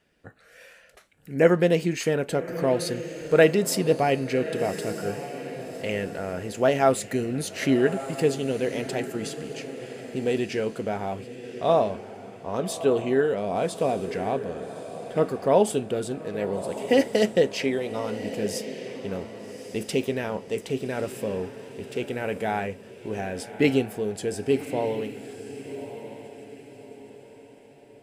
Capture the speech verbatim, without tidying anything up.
Never been a huge fan of Tucker Carlson, but I did see that Biden joked about Tucker, and uh, his White House goons cheered because, you know, they're anti-free speech. He made a joke about how, oh, I'm still here, uh, I still have a job, uh, Tucker Carlson doesn't, and everyone's like, cheering on because, you know, they've taken out, they've taken out a foe, they've taken out a guy who has big influence, who has a big following,